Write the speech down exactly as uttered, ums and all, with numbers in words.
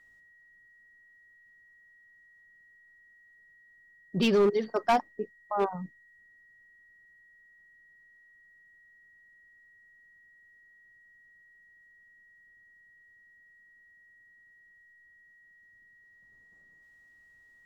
¿De dónde sacaste? Ah,